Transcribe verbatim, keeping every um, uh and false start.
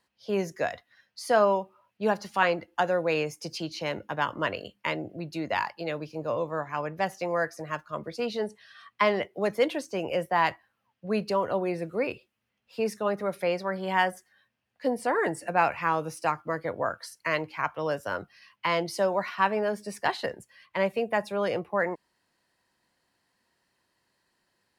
he is good. So you have to find other ways to teach him about money. And we do that. You know, we can go over how investing works and have conversations. And what's interesting is that we don't always agree. He's going through a phase where he has concerns about how the stock market works and capitalism. And so we're having those discussions. And I think that's really important.